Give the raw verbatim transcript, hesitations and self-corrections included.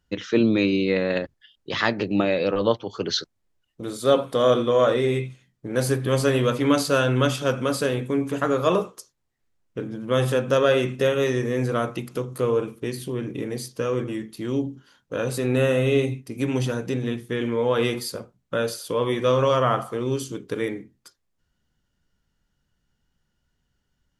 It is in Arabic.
الفيلم ي- يحقق ما ايراداته وخلصت. بالظبط، اه اللي هو ايه، الناس اللي مثلا يبقى في مثلا مشهد مثلا يكون في حاجة غلط، المشهد ده بقى يتاخد ينزل على التيك توك والفيس والانستا واليوتيوب، بحيث انها ايه تجيب مشاهدين للفيلم وهو يكسب، بس هو بيدور على الفلوس والترند.